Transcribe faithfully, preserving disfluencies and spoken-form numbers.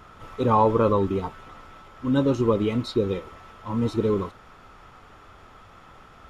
Era obra del diable, una desobediència a Déu, el més greu dels mals.